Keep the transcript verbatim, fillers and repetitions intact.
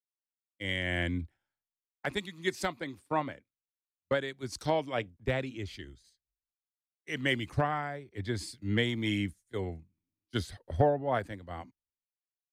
And I think you can get something from it. But it was called, like, Daddy Issues. It made me cry. It just made me feel just horrible. I think about